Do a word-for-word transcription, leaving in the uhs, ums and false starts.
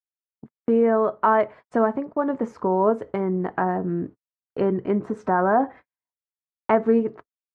feel I so I think one of the scores in um in Interstellar, every